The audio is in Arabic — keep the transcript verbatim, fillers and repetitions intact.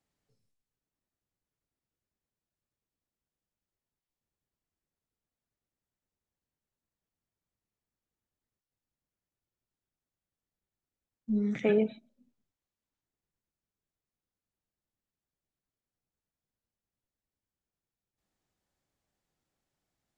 مم، خير.